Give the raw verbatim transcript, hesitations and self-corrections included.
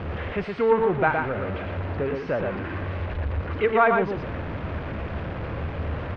historical background that is set in. It rivals